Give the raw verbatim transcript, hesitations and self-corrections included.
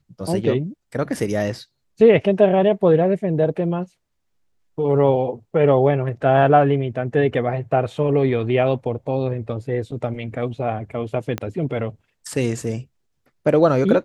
Entonces Ok. yo creo que sería eso. Sí, es que en Terraria podrías defenderte más, pero, pero bueno, está la limitante de que vas a estar solo y odiado por todos, entonces eso también causa, causa afectación, pero... Sí, sí. Pero bueno, yo Y, creo,